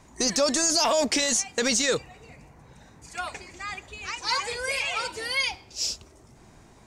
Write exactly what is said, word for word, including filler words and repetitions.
Don't do this at home, kids. That means you. She's not a kid. I'll do it. I'll do it.